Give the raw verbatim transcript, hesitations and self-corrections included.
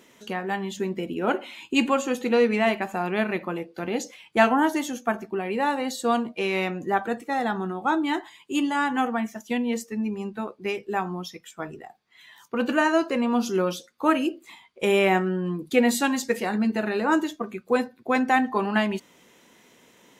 que hablan en su interior y por su estilo de vida de cazadores-recolectores. Y algunas de sus particularidades son eh, la práctica de la monogamia y la normalización y extendimiento de la homosexualidad. Por otro lado, tenemos los Kori, eh, quienes son especialmente relevantes porque cu- cuentan con una emisión